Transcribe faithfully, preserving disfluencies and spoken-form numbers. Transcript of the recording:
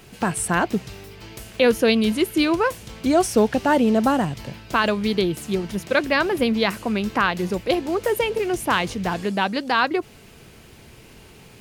Passado? Eu sou Inise Silva. E eu sou Catarina Barata. Para ouvir esse e outros programas, enviar comentários ou perguntas, entre no site w w w